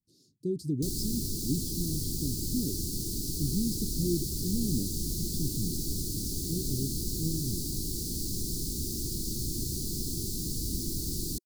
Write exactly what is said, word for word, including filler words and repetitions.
Go to the website recharge dot co and use the code LLAMA at checkout. L L A M A.